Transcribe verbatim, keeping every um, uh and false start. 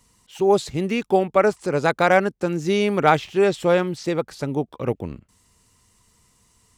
سُہ اوس ہیٚنٛدۍ قوم پرست رضاکارانہٕ تنظیٖم راشٹریہ سویم سیوک سنگھُک رُکُن۔